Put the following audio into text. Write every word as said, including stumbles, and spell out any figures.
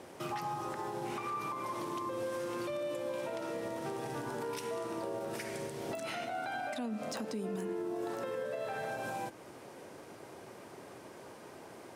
그럼 저도 이만.